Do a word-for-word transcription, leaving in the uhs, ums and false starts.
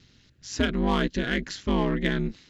Set Y to x four again.